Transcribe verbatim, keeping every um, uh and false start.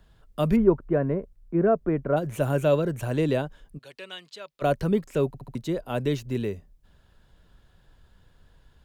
अभियोक्त्याने Ierapetra जहाजावर झालेल्या घटनांच्या प्राथमिक चौकशीचे आदेश दिले.